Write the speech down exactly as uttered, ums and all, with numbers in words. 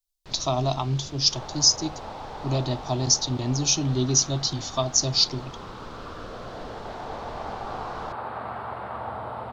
zentrale Amt für Statistik oder der palästinensische Legislativrat zerstört.